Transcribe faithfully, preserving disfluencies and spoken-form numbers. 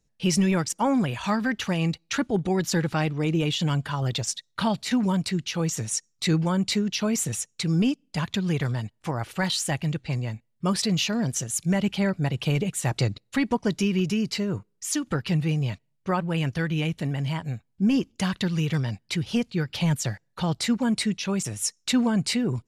He's New York's only Harvard-trained, triple board-certified radiation oncologist. Call two one two CHOICES, two one two CHOICES to meet Doctor Lederman for a fresh second opinion. Most insurances, Medicare, Medicaid accepted. Free booklet D V D, too. Super convenient. Broadway and thirty-eighth in Manhattan. Meet Doctor Lederman to hit your cancer. Call two one two CHOICES, two one two